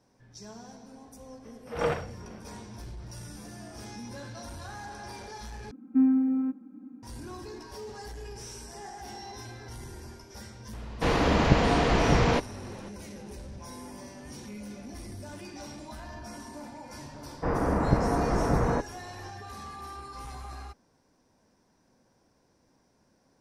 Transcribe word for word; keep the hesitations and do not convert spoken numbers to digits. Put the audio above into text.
Ya no podré.